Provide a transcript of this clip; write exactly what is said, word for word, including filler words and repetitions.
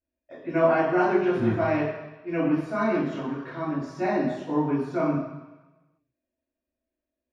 Eh, you know, I'd rather Mhm. justify it, you know, with science or with common sense or with some